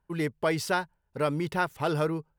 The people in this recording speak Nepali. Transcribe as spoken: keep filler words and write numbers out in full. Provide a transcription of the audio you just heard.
उनले पैसा र मिठा फलहरू